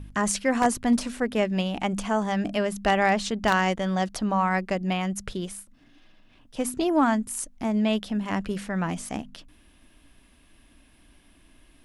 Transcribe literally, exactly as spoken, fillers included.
Ask your husband to forgive me, and tell him it was better I should die than live to mar a good man's peace. Kiss me once, and make him happy for my sake."